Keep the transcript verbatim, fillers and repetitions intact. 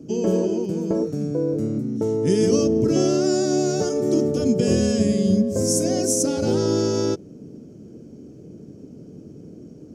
E o pranto também cessará.